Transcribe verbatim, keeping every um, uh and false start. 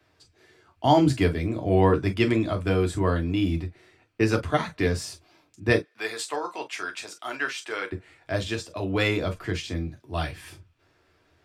Almsgiving, or the giving of those who are in need, is a practice that the historical church has understood as just a way of Christian life.